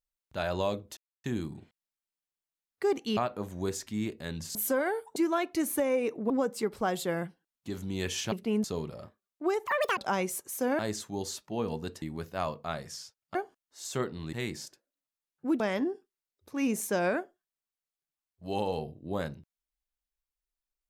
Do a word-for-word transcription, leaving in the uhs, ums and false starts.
Dialogue two. Good evening. Shot of whiskey and... Sir, do you like to say, what's your pleasure? Give me a shot of soda. With or without ice, sir? Ice will spoil the tea without ice. Sir? Certainly taste. Would when? Please, sir. Whoa, when?